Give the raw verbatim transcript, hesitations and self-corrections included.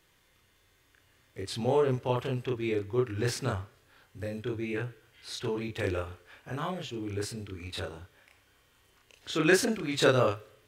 It's more important to be a good listener than to be a storyteller. And how much do we listen to each other? So listen to each other